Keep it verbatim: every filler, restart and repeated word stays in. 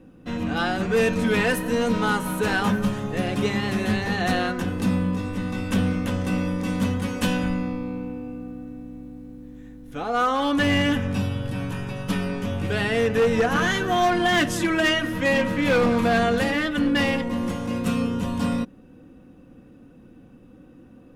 I've been twisting myself again. Follow me, baby, I won't let you live if you believe in me.